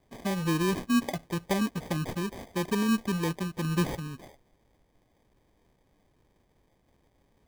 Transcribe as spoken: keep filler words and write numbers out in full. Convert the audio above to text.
have variations as to ten essentials pertaining to local conditions.